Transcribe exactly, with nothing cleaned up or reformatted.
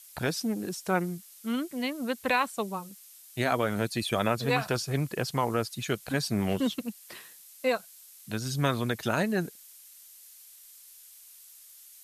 Pressen ist dann Hm, ne, wird waren. Ja, aber hört sich so an, als wenn Ja. ich das Hemd erst mal oder das T-Shirt pressen muss. Ja. Das ist mal so 'ne kleine